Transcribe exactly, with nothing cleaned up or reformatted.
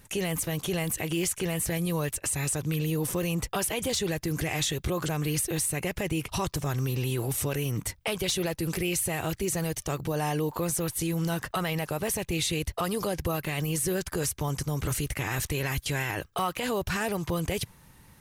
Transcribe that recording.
kilencvenkilenc egész kilencvennyolc millió forint, az egyesületünkre eső programrész összege pedig hatvan millió forint. Egyesületünk része a tizenöt tagból álló konszorciumnak, amelynek a vezetését a Nyugat-Balkáni Zöld Központ Nonprofit Kft. Látja el. A KEHOP három pont egy